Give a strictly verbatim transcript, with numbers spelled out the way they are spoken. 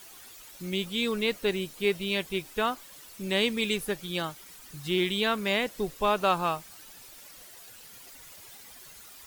मिगी उ'नें तरीकें दियां टिकटां नेईं मिली सकियां जेह्ड़ियां में तुप्पा दा हा।